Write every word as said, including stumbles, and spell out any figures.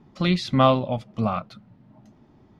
Please smell of blood.